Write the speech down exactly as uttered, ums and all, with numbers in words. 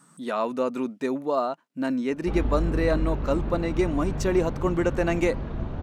ಯಾವ್ದಾದ್ರೂ ದೆವ್ವ ನನ್ ಎದ್ರಿಗೆ ಬಂದ್ರೆ ಅನ್ನೋ ಕಲ್ಪನೆಗೆ ಮೈಚಳಿ ಹತ್ಕೊಂಡ್ಬಿಡತ್ತೆ ನಂಗೆ.